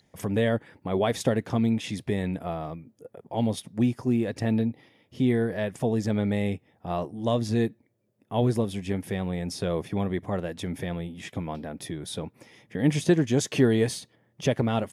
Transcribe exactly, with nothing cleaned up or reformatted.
from there, my wife started coming. She's been um, almost weekly attendant here at Foley's M M A. Uh, loves it. Always loves her gym family. And so if you want to be a part of that gym family, you should come on down too. So if you're interested or just curious, check them out at